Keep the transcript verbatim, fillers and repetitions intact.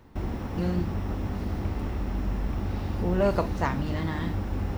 หนึ่งกูเลิกกับสามีแล้วนะ